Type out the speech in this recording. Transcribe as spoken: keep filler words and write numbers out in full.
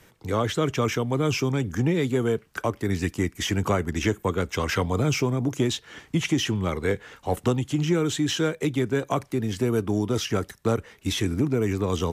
Yağışlar çarşambadan sonra Güney Ege ve Akdeniz'deki etkisini kaybedecek, fakat çarşambadan sonra bu kez iç kesimlerde, haftanın ikinci yarısı ise Ege'de, Akdeniz'de ve doğuda sıcaklıklar hissedilir derecede azalacak.